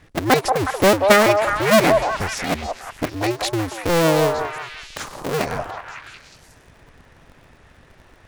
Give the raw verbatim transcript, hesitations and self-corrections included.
It makes me feel very clear, you see. It makes me feel clear.